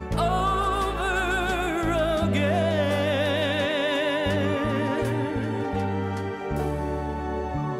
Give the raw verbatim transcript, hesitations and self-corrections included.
over again.